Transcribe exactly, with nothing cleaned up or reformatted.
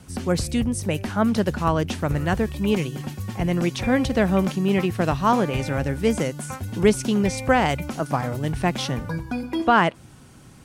where students may come to the college from another community and then return to their home community for the holidays or other visits, risking the spread of viral infection. But